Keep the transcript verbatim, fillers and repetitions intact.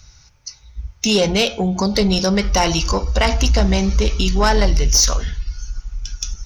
Tiene un contenido metálico prácticamente igual al del Sol.